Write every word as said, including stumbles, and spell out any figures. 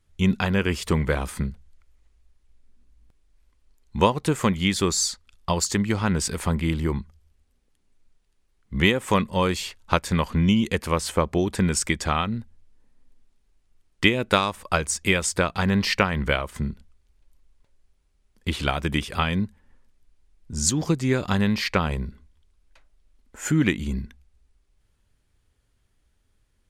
in eine Richtung werfen. Worte von Jesus aus dem Johannesevangelium. Wer von euch hat noch nie etwas Verbotenes getan? Der darf als Erster einen Stein werfen. Ich lade dich ein, suche dir einen Stein, fühle ihn.